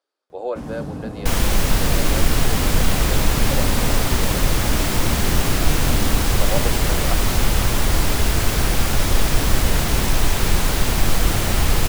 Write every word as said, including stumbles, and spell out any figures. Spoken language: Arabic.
وهو الباب الذي